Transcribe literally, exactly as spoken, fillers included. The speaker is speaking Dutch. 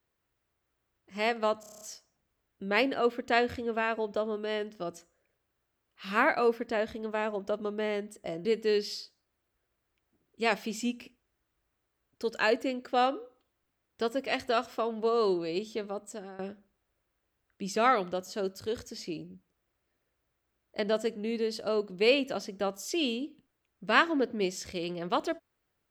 hè, wat mijn overtuigingen waren op dat moment, wat haar overtuigingen waren op dat moment. En dit dus ja, fysiek tot uiting kwam. Dat ik echt dacht van wow, weet je, wat uh, bizar om dat zo terug te zien. En dat ik nu dus ook weet, als ik dat zie, waarom het misging en wat er